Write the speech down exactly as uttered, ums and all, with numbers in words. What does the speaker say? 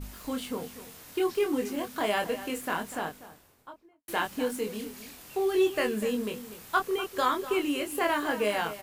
خوش ہوں کیونکہ مجھے قیادت کے ساتھ ساتھ اپنے ساتھیوں سے بھی پوری تنظیم میں اپنے کام کے لیے سراہا گیا۔